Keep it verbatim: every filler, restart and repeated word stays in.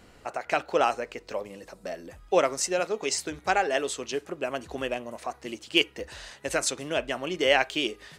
calcolata e che trovi nelle tabelle. Ora, considerato questo, in parallelo sorge il problema di come vengono fatte le etichette, nel senso che noi abbiamo l'idea che